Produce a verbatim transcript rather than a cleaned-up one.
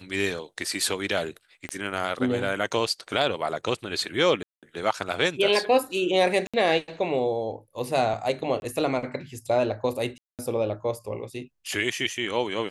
un video que se hizo viral y tiene una remera Ya. de Lacoste, claro, va, a Lacoste no le sirvió, le, le bajan las Y en ventas. Lacoste, y en Argentina hay como, o sea, hay como, está la marca registrada de Lacoste, hay tiendas solo de Lacoste o algo así. Sí, sí, sí, obvio, obvio.